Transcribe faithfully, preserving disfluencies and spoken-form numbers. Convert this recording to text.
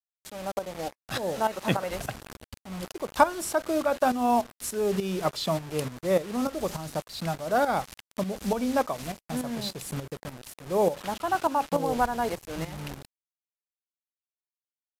その中でも難易度高めです。あの、ね、結構探索型の ツーディー アクションゲームでいろんなとこ探索しながら森の中をね探索して進めていくんですけど、うん、なかなかマップも埋まらないですよね。